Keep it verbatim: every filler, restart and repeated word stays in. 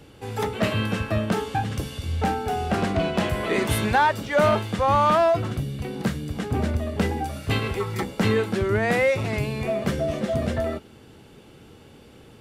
It's not your fault if you feel the rain.